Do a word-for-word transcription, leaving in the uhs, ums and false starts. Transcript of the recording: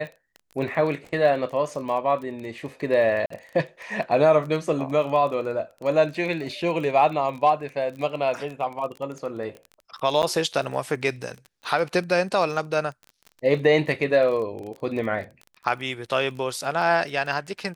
ونحاول كده نتواصل مع بعض ان نشوف كده هنعرف نوصل آه. لدماغ بعض ولا لا، ولا نشوف ال- الشغل يبعدنا عن بعض فدماغنا بعدت عن بعض خالص ولا ايه؟ خلاص قشطة، انا موافق جدا. حابب تبدأ انت ولا نبدأ انا؟ ابدأ انت كده وخدني معاك. حبيبي طيب بص، انا يعني هديك